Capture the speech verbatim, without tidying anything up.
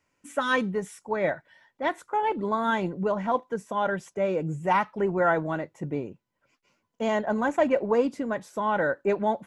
inside this square. That scribed line will help the solder stay exactly where I want it to be. And unless I get way too much solder, it won't